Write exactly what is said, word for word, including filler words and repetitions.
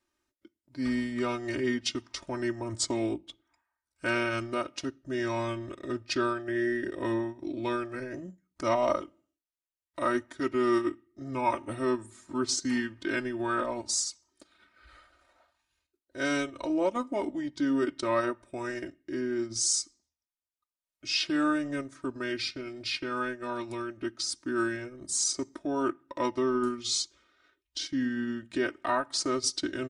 the young age of twenty months old. And that took me on a journey of learning that I could have not have received anywhere else. And a lot of what we do at DiaPoint is sharing information, sharing our learned experience, support others to get access to